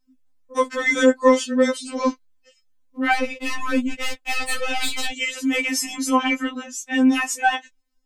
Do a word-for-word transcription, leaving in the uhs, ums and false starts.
Hopefully they're across your ribs as well. Right now, when you get past the last, you just make it seem so effortless, and that's not